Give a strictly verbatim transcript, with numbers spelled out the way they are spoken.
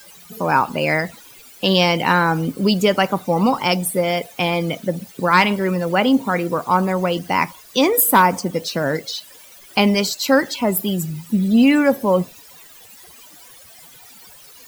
people out there. And um, we did like a formal exit, and the bride and groom and the wedding party were on their way back inside to the church. And this church has these beautiful